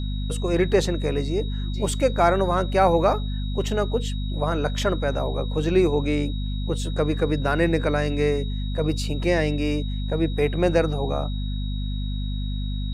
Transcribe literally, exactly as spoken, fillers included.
उसको इरिटेशन कह लीजिए, उसके कारण वहाँ क्या होगा, कुछ ना कुछ वहाँ लक्षण पैदा होगा, खुजली होगी, कुछ कभी कभी दाने निकल आएंगे, कभी छींकें आएंगी, कभी पेट में दर्द होगा।